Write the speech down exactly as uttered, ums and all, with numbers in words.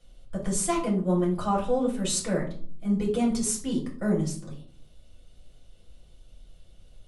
But the second woman caught hold of her skirt and began to speak earnestly.